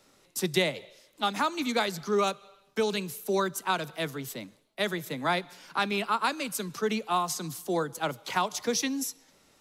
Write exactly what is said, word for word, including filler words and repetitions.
today. Um, how many of you guys grew up building forts out of everything? Everything, right? I mean, I, I made some pretty awesome forts out of couch cushions,